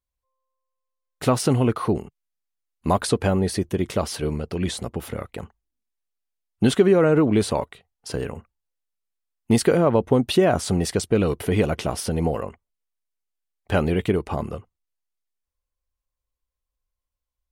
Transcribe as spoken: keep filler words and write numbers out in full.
Klassen har lektion. Max och Penny sitter i klassrummet och lyssnar på fröken. Nu ska vi göra en rolig sak, säger hon. Ni ska öva på en pjäs som ni ska spela upp för hela klassen imorgon. Penny räcker upp handen.